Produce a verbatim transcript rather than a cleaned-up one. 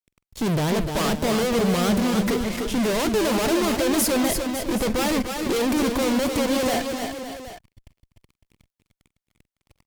இந்த ஆளை பார்த்தாலே ஒரு மாதிரி இருக்கு. இந்த ஆட்டோல வரமாட்டேன்னு சொன்ன, இப்ப பாரு எங்க இருக்கோம்னே தெரியல.